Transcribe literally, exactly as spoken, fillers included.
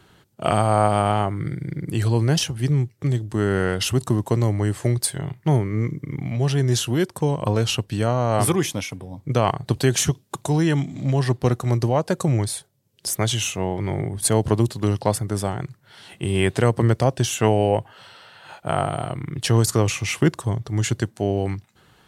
А, і головне, щоб він якби швидко виконував мою функцію. Ну, може і не швидко, але щоб я... Зручніше було. Да. Тобто, якщо коли я можу порекомендувати комусь, це значить, що ну, в цього продукту дуже класний дизайн. І треба пам'ятати, що е, чого я сказав, що швидко, тому що, типу,